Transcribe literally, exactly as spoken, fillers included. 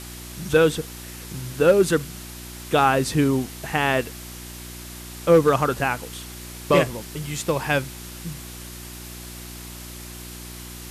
those those are guys who had over one hundred tackles, both yeah, of them. And you still have